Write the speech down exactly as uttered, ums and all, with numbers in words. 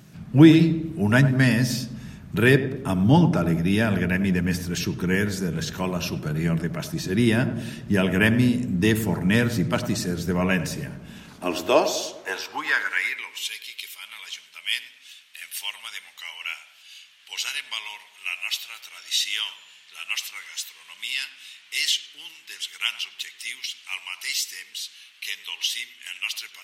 Avui, un any més, rep amb molta alegria el Gremi de Mestres Sucrers de l'Escola Superior de Pastisseria i el Gremi de Forners i Pastissers de València. Als dos els vull agrair l'obsequi que fan a l'Ajuntament en forma de mocaorà, posar en valor la nostra tradició, la nostra gastronomia, és un dels grans objectius al mateix temps que endolcim el nostre patrimoni.